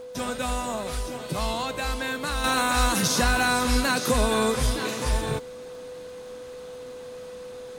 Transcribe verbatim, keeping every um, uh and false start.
جدا تا دم محشرم نکن